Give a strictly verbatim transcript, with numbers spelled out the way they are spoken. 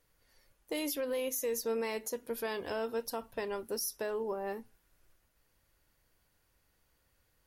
These releases were made to prevent overtopping of the spillway.